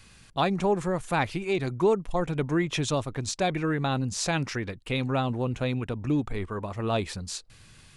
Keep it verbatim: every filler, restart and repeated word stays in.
I'm told for a fact he ate a good part of the breeches off a constabulary man in Santry that came round one time with a blue paper about a licence.